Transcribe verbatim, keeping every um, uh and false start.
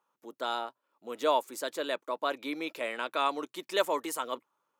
पुता, म्हज्या ऑफिसाच्या लॅपटॉपार गेमी खेळनाका म्हूण कितले फावटीं सांगप